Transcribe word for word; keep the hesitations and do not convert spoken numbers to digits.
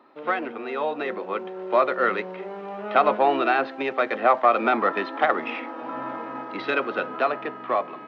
A friend from the old neighborhood, Father Ehrlich, telephoned and asked me if I could help out a member of his parish. He said it was a delicate problem.